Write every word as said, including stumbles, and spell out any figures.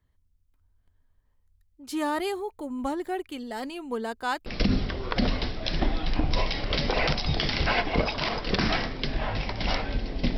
જ્યારે હું કુંભલગઢ કિલ્લાની મુલાકાત